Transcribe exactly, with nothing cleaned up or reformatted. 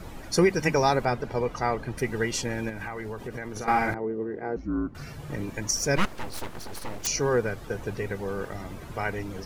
So we have to think a lot about the public cloud configuration and how we work with Amazon, how we work with Azure, and, and set up those services to ensure that, that the data we're um, providing is,